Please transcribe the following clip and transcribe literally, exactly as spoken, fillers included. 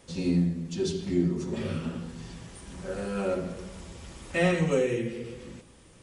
Just beautiful. Uh, anyway,